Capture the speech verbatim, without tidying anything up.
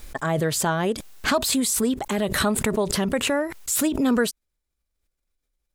either side, helps you sleep at a comfortable temperature. Sleep Number's